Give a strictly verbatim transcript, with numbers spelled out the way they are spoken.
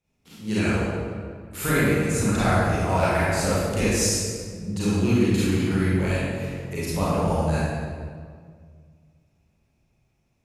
you know, framing this entirely, all that kind of stuff gets diluted to a degree when it's bundled all that